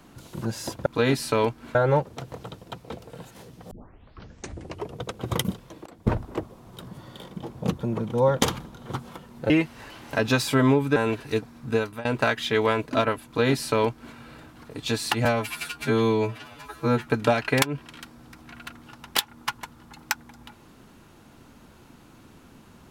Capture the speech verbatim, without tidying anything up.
this place, so panel. Open the door. I just removed it and it the vent actually went out of place, so it just you have to flip it back in.